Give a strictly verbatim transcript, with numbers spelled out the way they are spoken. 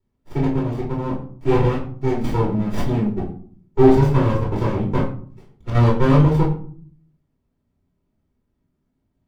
se le conoce como tierra del forma-tiempo. Pues hasta la vamos a ahorita. Nada,